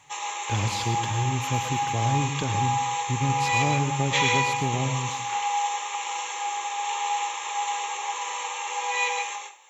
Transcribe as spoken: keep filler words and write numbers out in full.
Das Hotel verfügt weiterhin über zahlreiche Restaurants